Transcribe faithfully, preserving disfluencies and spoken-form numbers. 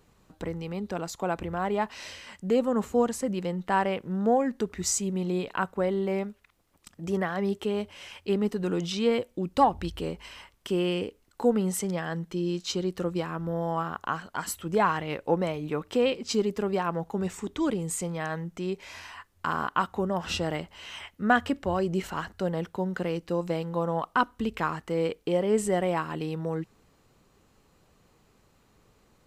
apprendimento alla scuola primaria devono forse diventare molto più simili a quelle dinamiche e metodologie utopiche che come insegnanti ci ritroviamo a, a, a studiare, o meglio, che ci ritroviamo come futuri insegnanti a, a conoscere, ma che poi di fatto nel concreto vengono applicate e rese reali molto.